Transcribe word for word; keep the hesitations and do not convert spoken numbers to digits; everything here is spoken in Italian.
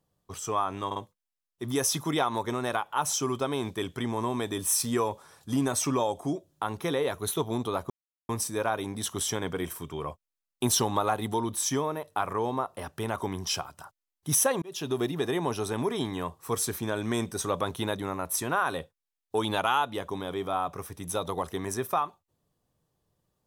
scorso anno. E vi assicuriamo che non era assolutamente il primo nome del C E O Lina Suloku, anche lei a questo punto da considerare in discussione per il futuro. Insomma, la rivoluzione a Roma è appena cominciata. Chissà invece dove rivedremo José Mourinho, forse finalmente sulla panchina di una nazionale, o in Arabia come aveva profetizzato qualche mese fa.